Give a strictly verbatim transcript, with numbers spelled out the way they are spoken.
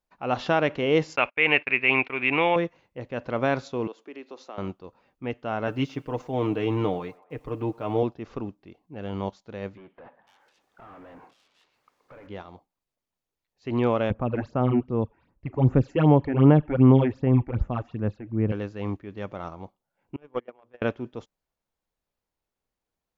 a lasciare che essa penetri dentro di noi e che attraverso lo Spirito Santo metta radici profonde in noi e produca molti frutti nelle nostre vite. Amen. Preghiamo. Signore, Padre Santo, ti confessiamo che non è per noi sempre facile seguire l'esempio di Abramo. Noi vogliamo avere tutto